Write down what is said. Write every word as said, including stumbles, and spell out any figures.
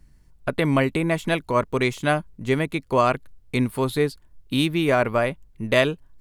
ਅਤੇ ਮਲਟੀਨੈਸ਼ਨਲ ਕਾਰਪੋਰੇਸ਼ਨਾਂ ਜਿਵੇਂ ਕਿ ਕੁਆਰਕ, ਇਨਫੋਸਿਸ, ਈ ਵੀ ਆਰ ਵਾਈ, ਡੈੱਲ